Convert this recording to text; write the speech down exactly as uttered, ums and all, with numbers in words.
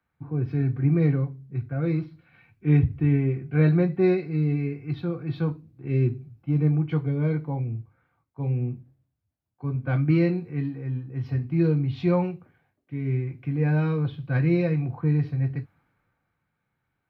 ojo de ser el primero esta vez, este, realmente eh, eso, eso eh, tiene mucho que ver con, con, con también el, el, el sentido de misión que, que le ha dado a su tarea y mujeres en este